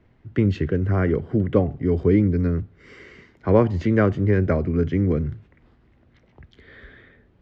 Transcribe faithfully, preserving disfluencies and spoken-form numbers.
并且跟他有互动、有回应的呢？好吧，一起进到今天的导读的经文。